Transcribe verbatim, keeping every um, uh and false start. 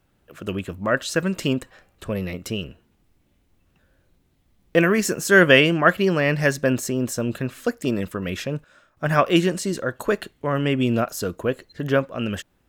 for the week of March seventeenth, twenty nineteen. In a recent survey, Marketing Land has been seeing some conflicting information on how agencies are quick or maybe not so quick to jump on the